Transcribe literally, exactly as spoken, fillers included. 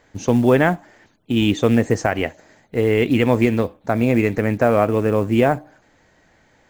son buenas y son necesarias. Eh, iremos viendo también, evidentemente, a lo largo de los días